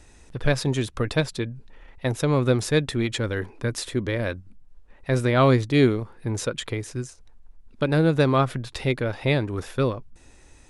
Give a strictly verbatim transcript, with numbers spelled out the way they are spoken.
The passengers protested, and some of them said to each other, "That's too bad," as they always do in such cases. But none of them offered to take a hand with Philip.